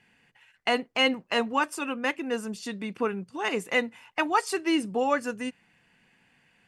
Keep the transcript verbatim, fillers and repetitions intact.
And and and what sort of mechanisms should be put in place? And and what should these boards of these